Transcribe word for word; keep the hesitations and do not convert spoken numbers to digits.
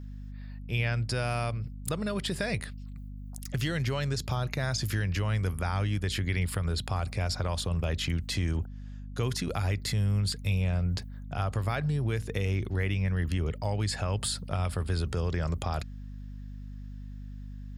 And um, let me know what you think. If you're enjoying this podcast, if you're enjoying the value that you're getting from this podcast, I'd also invite you to go to iTunes and uh, provide me with a rating and review. It always helps uh, for visibility on the podcast.